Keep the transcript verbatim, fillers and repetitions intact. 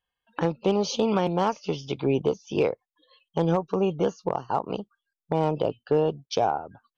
I'm finishing my master's degree this year, and hopefully this will help me land a good job.